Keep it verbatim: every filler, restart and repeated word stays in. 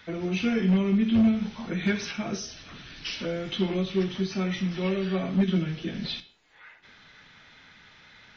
باشه اینا رو میدونن، حفظ هست، تورات رو توی سرشون داره و میدونن که یعنی چی.